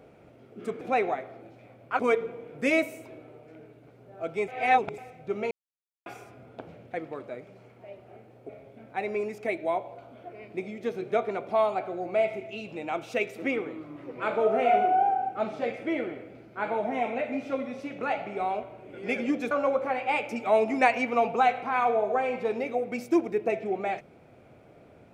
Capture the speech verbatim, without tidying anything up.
to playwright. I put this against Elvis demand. Happy birthday. I didn't mean this cakewalk. Nigga, you just a duck in a pond like a romantic evening. I'm Shakespearean. I go ham. I'm Shakespearean. I go ham. Let me show you the shit Black be on. Nigga, you just don't know what kind of act he on. You not even on Black Power or Ranger. Nigga would be stupid to think you a master.